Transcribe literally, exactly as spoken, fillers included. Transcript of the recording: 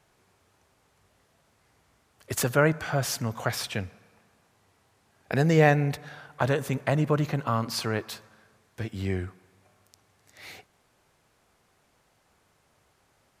It's a very personal question. And in the end, I don't think anybody can answer it but you.